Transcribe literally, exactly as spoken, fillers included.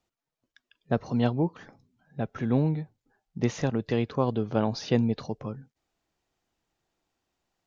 La première boucle, la plus longue, dessert le territoire de Valenciennes Métropole.